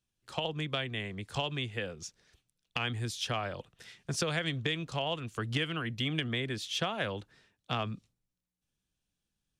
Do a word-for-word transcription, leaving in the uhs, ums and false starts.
called me by name. He called me his. I'm his child. And so having been called and forgiven, redeemed, and made his child, um,